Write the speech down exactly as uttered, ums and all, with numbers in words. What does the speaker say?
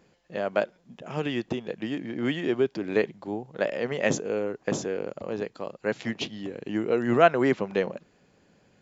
ya, but how do you think that do you were you able to let go? Like I mean as a as a what is that called refugee ah you you run away from them what